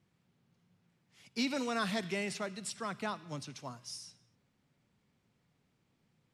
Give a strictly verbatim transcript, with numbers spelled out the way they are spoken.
Even when I had games where I did strike out once or twice.